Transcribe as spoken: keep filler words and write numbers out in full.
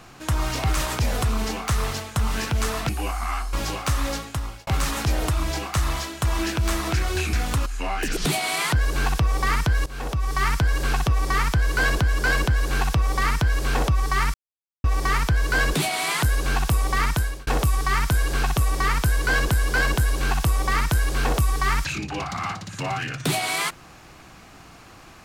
Fire.